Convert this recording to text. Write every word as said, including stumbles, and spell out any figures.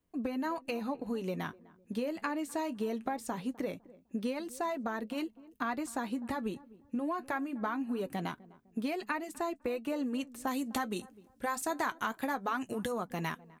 ᱵᱮᱱᱟᱣ ᱮᱦᱚᱵ ᱦᱩᱭ ᱞᱮᱱᱟ ᱜᱮᱞ ᱟᱨᱮᱥᱟᱭ ᱜᱮᱞᱵᱟᱨ ᱥᱟᱹᱦᱤᱛ ᱨᱮ ᱜᱮᱞ ᱥᱟᱭ ᱵᱟᱨᱜᱮᱞ ᱟᱨᱮ ᱥᱟᱹᱦᱤᱛ ᱫᱷᱟᱹᱵᱤᱡ ᱱᱚᱣᱟ ᱠᱟᱹᱢᱤ ᱵᱟᱝ ᱦᱩᱭ ᱟᱠᱟᱱᱟ᱾ ᱜᱮᱞ ᱟᱨᱮᱥᱟᱭ ᱯᱮᱜᱮᱞ ᱢᱤᱛ ᱥᱟᱹᱦᱤᱛ ᱫᱷᱟᱹᱵᱤᱡ ᱯᱨᱟᱥᱟᱫ ᱟᱜ ᱟᱠᱷᱲᱟ ᱵᱟᱝ ᱩᱰᱷᱟᱹᱣ ᱟᱠᱟᱱᱟ᱾